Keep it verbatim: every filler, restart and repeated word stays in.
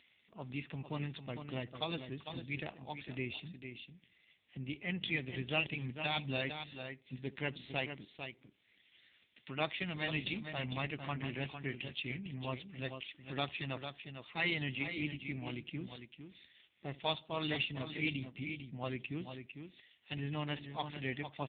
of these components by glycolysis and beta oxidation, and the entry of the resulting metabolites into the Krebs cycle. The production of energy by mitochondrial respiratory chain involves production of high-energy A D P molecules by phosphorylation of A D P molecules and is known as oxidative